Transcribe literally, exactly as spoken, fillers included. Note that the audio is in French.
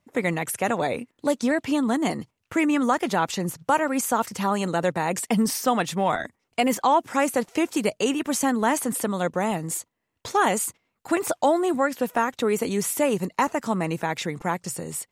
for your next getaway, like European linen, premium luggage options, buttery soft Italian leather bags, and so much more. And is all priced at fifty to eighty percent less than similar brands. Plus, Quince only works with factories that use safe and ethical manufacturing practices.